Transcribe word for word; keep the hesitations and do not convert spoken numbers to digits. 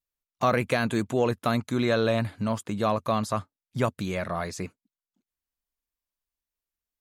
Ari kääntyi puolittain kyljelleen, nosti jalkaansa ja pieraisi.